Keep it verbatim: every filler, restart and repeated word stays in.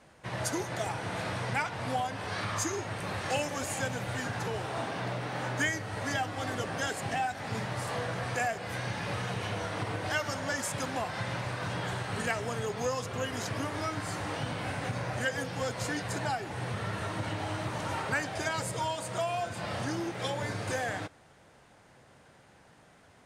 Two guys, not one, two, over seven feet tall. Then we have one of the best athletes that ever laced them up. We got one of the world's greatest dribblers. You're in for a treat tonight. Lake Castle All-Stars, you going down.